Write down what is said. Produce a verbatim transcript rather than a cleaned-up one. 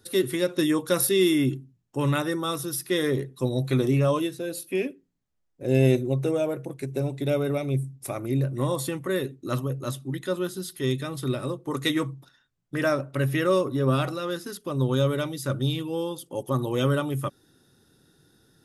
Es que fíjate, yo casi con nadie más es que como que le diga, oye, ¿sabes qué? Eh, no te voy a ver porque tengo que ir a ver a mi familia. No, siempre las, ve- las únicas veces que he cancelado, porque yo, mira, prefiero llevarla a veces cuando voy a ver a mis amigos o cuando voy a ver a mi familia.